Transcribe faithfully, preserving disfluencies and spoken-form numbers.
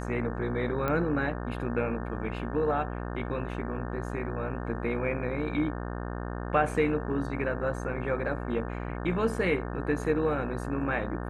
iniciei no primeiro ano, né, estudando para o vestibular, e quando chegou no terceiro ano, tentei o Enem e passei no curso de graduação em Geografia. E você, no terceiro ano, ensino médio,